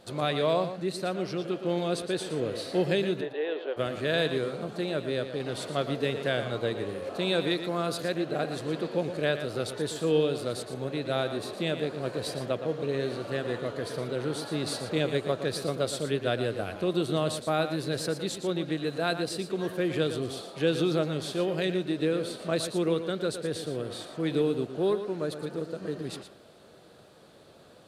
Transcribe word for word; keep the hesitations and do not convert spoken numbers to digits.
maior de estarmos junto com as pessoas. O reino de Deus, o Evangelho, não tem a ver apenas com a vida interna da igreja. Tem a ver com as realidades muito concretas das pessoas, das comunidades. Tem a ver com a questão da pobreza, tem a ver com a questão da justiça, tem a ver com a questão da solidariedade. Todos nós, padres, nessa disponibilidade, assim como fez Jesus. Jesus anunciou o reino de Deus, mas curou tantas pessoas. Cuidou do corpo, mas cuidou também do espírito.